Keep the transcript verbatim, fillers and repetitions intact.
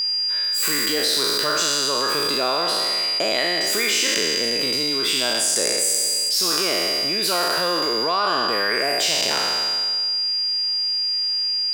free gifts with purchases over fifty dollars, and free shipping in the contiguous United States. So again, use our code Roddenberry at checkout.